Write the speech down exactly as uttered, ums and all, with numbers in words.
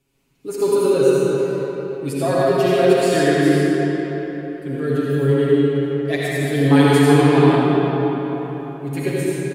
Let's go to the list. We start with the geometric series, convergent for any x's between minus one and one. We took it